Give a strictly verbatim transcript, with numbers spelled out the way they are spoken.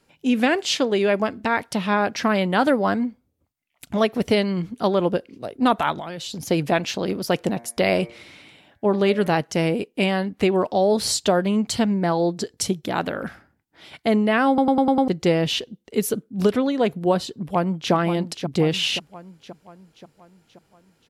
Eventually, I went back to ha- try another one, like within a little bit, like not that long, I shouldn't say eventually. It was like the next day or later that day. And they were all starting to meld together. And now the dish, it's literally like what one giant dish.